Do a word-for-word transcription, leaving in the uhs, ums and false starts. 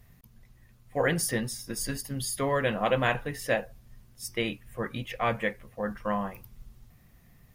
For instance, the system stored an automatically set state for each object before drawing.